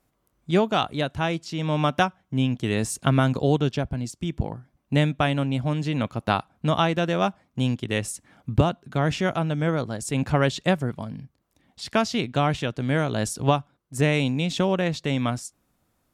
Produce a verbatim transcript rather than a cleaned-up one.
ヨガやタイチもまた人気です。among older Japanese people。年配の日本人の方の間では人気です。But Garcia and Mirrorless encourage everyone。しかし、Garcia と Mirrorless は全員に奨励しています。